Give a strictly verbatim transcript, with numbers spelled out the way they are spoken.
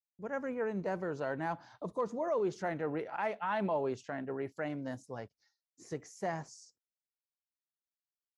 whatever your endeavors are. Now, of course, we're always trying to, re I, I'm always trying to reframe this like success